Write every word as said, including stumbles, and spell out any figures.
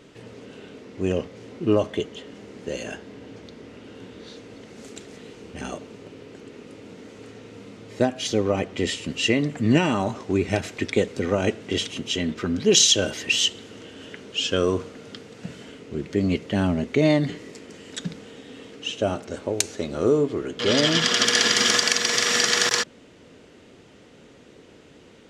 we'll lock it there. Now that's the right distance in. Now we have to get the right distance in from this surface. So we bring it down again, start the whole thing over again.